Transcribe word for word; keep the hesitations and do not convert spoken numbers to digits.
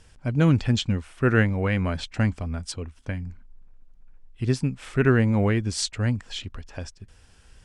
I've no intention of frittering away my strength on that sort of thing. It isn't frittering away the strength, she protested.